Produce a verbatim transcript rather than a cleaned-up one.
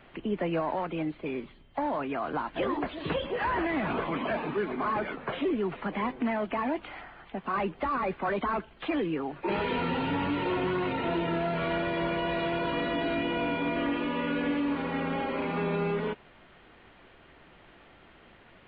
either your audiences or your lovers. You I'll kill you for that, Nell Garrett. If I die for it, I'll kill you.